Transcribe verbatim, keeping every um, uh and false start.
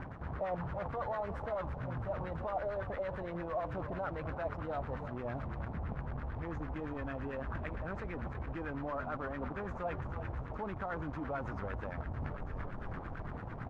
Um, a foot-long stub that we had bought earlier for Anthony, who also could not make it back to the office. Yeah. Here's to give you an idea. I, I wish I could give it more upper angle, but there's like twenty cars and two buses right there.